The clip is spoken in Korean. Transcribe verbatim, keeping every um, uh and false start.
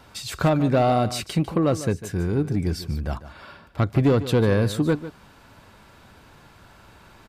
축하합니다. 치킨 콜라 세트 드리겠습니다. 박피디 어쩌래 수백